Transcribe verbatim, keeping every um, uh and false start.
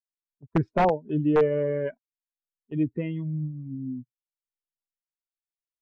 O cristal, ele é, ele tem um,